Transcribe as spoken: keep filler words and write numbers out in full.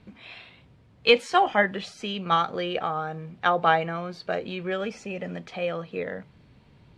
It's so hard to see motley on albinos, but you really see it in the tail here.